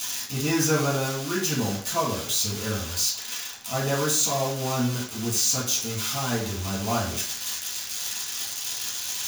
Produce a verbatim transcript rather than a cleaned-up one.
It is of an original color, said Aramis. I never saw one with such a hide in my life.